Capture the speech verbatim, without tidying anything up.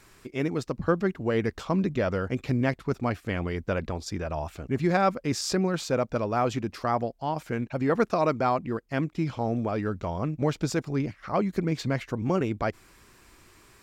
And it was the perfect way to come together and connect with my family that I don't see that often. If you have a similar setup that allows you to travel often, have you ever thought about your empty home while you're gone? More specifically, how you can make some extra money by